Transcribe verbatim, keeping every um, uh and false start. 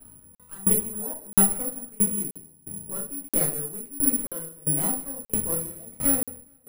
I'm making less natural completely. Working together, we can preserve the natural resources and heritage